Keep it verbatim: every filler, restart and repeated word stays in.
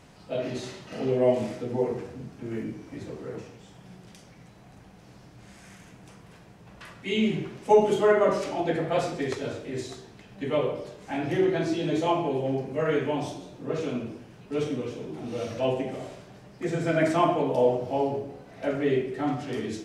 that is all around the world doing these operations. We focus very much on the capacities that is developed. And here we can see an example of very advanced Russian rescue vessel and the Baltica. This is an example of how every country is